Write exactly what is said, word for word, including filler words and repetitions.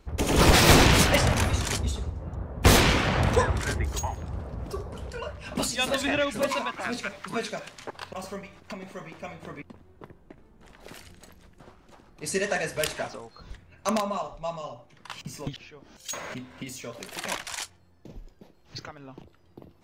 Já to vyhraju pro sebe. Zbečka, zbečka. Pass from B, coming from B, coming from B. Jestli jde, tak je zbečka. A má mal, má mal. He's low. He, he's shot. He's coming low.